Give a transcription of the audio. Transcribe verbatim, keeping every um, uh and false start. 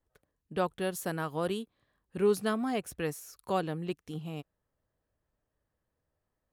Doctor ثنا غوری روزنامہ express column لکھتی ہیں۔